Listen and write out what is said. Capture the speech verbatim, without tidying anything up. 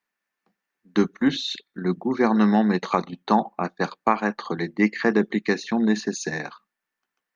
De plus, le Gouvernement mettra du temps à faire paraître les décrets d'application nécessaires.